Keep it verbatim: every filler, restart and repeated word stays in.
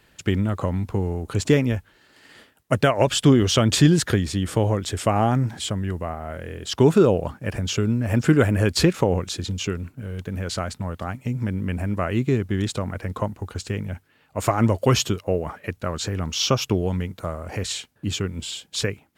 spændende at komme på Christiania. Og der opstod jo så en tillidskrise i forhold til faren, som jo var øh, skuffet over, at hans søn... Han følte jo, at han havde et tæt forhold til sin søn, øh, den her seksten-årige dreng, ikke? Men, men han var ikke bevidst om, at han kom på Christiania. Og faren var rystet over, at der var tale om så store mængder hash i sønnens sag.